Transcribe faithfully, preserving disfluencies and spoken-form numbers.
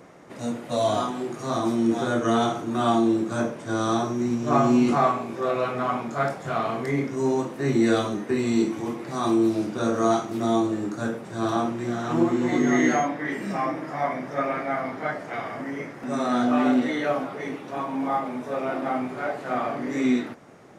ทัตตังขังสรณังคัจฉามิสังฆังสรณังคัจฉามิทุติยัมปิพุทธังสรณังคัจฉามิทุติยัมปิสังฆังสรณังคัจฉามิตติยัมปิธัมมังสรณังคัจฉามิ